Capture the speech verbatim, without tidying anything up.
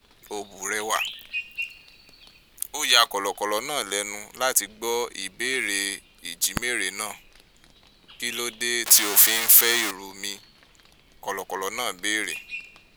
òbúrẹ́wà. Ó ya kọ̀lọ̀kọ̀lọ̀ náà lẹ́nu láti gbọ́ ìbéèrè ìjímèrè náà. Kí ló dé tí o fi ń fẹ́ ìrù mi? Kọ̀lọ̀kọ̀lọ̀ náà béèrè.